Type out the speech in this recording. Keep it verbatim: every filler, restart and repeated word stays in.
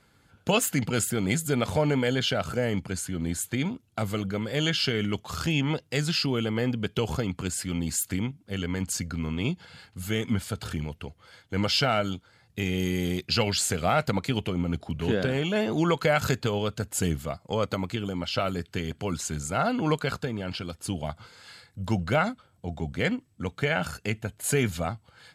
פוסט-אימפרסיוניסט, זה נכון הם אלה שאחרי האימפרסיוניסטים, אבל גם אלה שלוקחים איזשהו אלמנט בתוך האימפרסיוניסטים, אלמנט סגנוני, ומפתחים אותו. למשל, ז'ורג' סרה, אתה מכיר אותו עם הנקודות כן. האלה, הוא לוקח את תיאוריית הצבע, או אתה מכיר למשל את פול סזן, הוא לוקח את העניין של הצורה. גוגה או גוגן לוקח את הצבע,